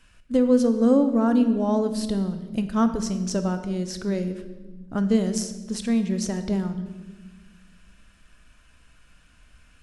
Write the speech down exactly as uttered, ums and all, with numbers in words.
There was a low, rotting wall of stone encompassing Sabatier's grave. On this, the stranger sat down.